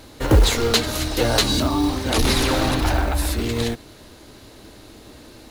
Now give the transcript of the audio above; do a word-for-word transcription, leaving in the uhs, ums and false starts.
The truth, yeah, I know that we all have fear.